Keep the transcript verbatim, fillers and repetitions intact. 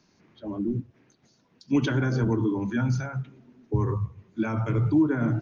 Yamandu, muchas gracias por tu confianza, por la apertura